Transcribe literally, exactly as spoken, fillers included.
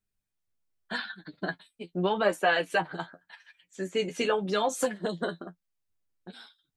Bon, bah, ça ça c'est c'est c'est l'ambiance.